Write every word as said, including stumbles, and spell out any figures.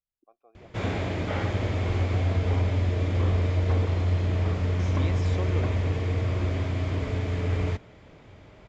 ¿Cuántos días? Si es solo